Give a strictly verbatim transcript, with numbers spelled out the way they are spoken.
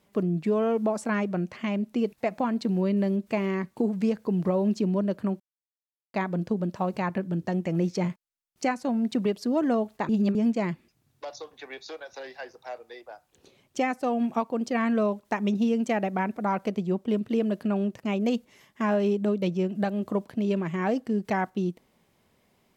ពន្យល់បកស្រាយបន្ថែមទៀតពាក់ព័ន្ធជាមួយនឹងការគូសវាសគម្រោងជាមុននៅក្នុងការបន្ធូរបន្ថយការរឹតបន្តឹងទាំងនេះចា៎ចាសសូមជម្រាបសួរលោកតាញញឹមចា៎បាទសូមជម្រាបសួរអ្នកស្រីហៃសុផារនីបាទចាសសូមអរគុណច្រើនលោកតាមិញហៀងចាដែលបានផ្ដល់កិត្តិយសភ្លាមភ្លាមនៅក្នុងថ្ងៃនេះហើយដោយដែលយើងដឹងគ្រប់គ្នាមកហើយគឺការពី